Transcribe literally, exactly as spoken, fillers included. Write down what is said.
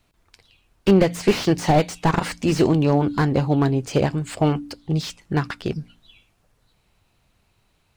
In der Zwischenzeit darf diese Union an der humanitären Front nicht nachgeben.